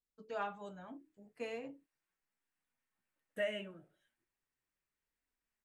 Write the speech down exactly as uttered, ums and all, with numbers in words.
do teu avô, não? Porque... Tenho.